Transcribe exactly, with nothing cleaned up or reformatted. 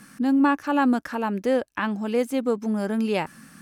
नों मा खालामो खालामदो आं हले जेबो बुंनो रोंलिया.